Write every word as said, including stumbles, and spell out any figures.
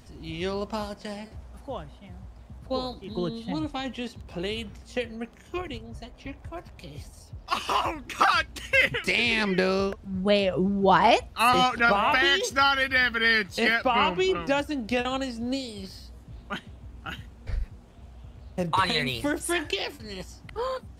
You'll apologize? Of course, yeah. Of well, course. Mm, what if I just played certain recordings at your court case? Oh, god damn! Damn, dude. Wait, what? Oh, if no, Bobby, facts not in evidence. If yep, Bobby boom, boom. doesn't get on his knees and on beg for forgiveness,